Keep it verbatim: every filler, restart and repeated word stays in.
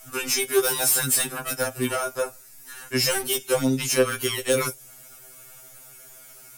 principio della essenza in proprietà privata. Jean Guiton diceva che era